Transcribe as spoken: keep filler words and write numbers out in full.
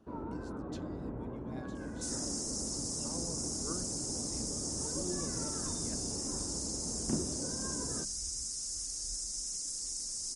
is the time when you ask yourself, how on earth am I fool enough to get